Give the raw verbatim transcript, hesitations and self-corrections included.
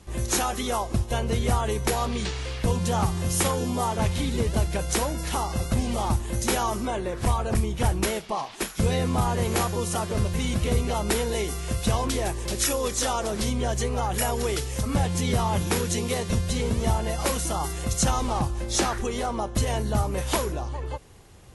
差的要但的压力把米勾着手马的气力的个周卡姑嘛家满了把的米个内包对马的俺不啥个么地给俺命嘞表面求家的一面真俺烂尾买的呀路径个都偏呀的欧啥差嘛下回呀嘛偏了没好了